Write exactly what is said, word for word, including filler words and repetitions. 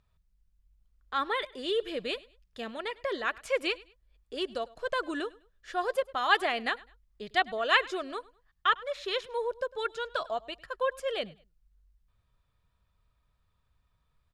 আমার এই ভেবে কেমন একটা লাগছে যে এই দক্ষতাগুলো সহজে পাওয়া যায় না এটা বলার জন্য আপনি শেষ মুহূর্ত পর্যন্ত অপেক্ষা করছিলেন।